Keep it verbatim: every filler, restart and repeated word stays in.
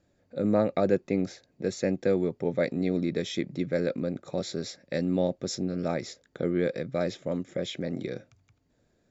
among other things the centre will provide new leadership development courses and more personalised career advice from freshman year